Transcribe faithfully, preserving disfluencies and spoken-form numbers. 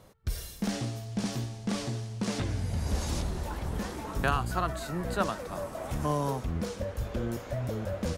야, 사람 진짜 많다. 어.